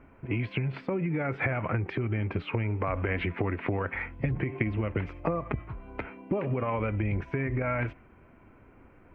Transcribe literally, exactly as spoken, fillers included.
Eastern, so you guys have until then to swing by Banshee forty-four and pick these weapons up. But with all that being said, guys,